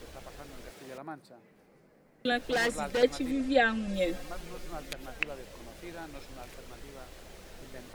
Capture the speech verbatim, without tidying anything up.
¿Qué está pasando en Castilla-La Mancha? La clase de viviamo. No es una alternativa desconocida, no es una alternativa inventada.